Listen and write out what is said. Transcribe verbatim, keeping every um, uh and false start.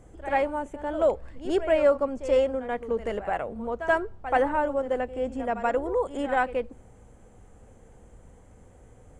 త్రైమాసికంలో ఈ ప్రయోగం చేయనున్నట్లు తెలిపారు. మొత్తం పదహారు వందల కేజీల బరువును ఈ రాకెట్